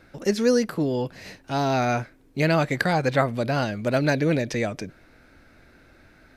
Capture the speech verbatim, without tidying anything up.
It's really cool. Uh, you know, I could cry at the drop of a dime, but I'm not doing that to y'all today.